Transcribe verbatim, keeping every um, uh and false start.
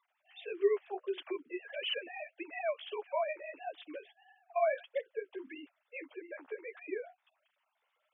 Several focus group discussions have been held so far and enhancements are expected to be implemented next year.